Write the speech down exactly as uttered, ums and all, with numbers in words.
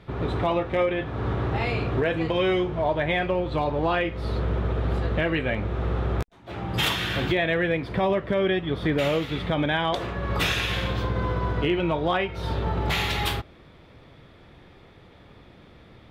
It's color coded. Hey. Red and blue, all the handles, all the lights, everything. Again, everything's color coded. You'll see the hoses coming out. Even the lights.